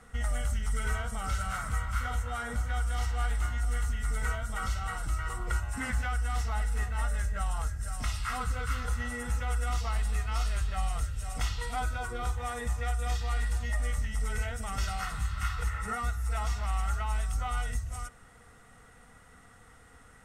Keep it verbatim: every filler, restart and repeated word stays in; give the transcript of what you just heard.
Rastafari, right, right.